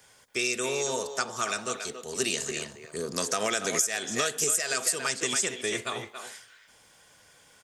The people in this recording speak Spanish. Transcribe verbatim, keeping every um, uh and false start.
pero estamos hablando que podría, digamos. No estamos hablando que sea, no es que sea la opción más inteligente, digamos.